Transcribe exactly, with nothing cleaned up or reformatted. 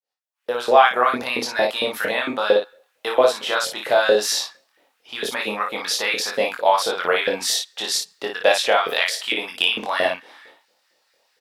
there was a lot of growing pains in that game for him, but it wasn't just because he was making rookie mistakes. I think also the Ravens just did the best job of executing the game plan.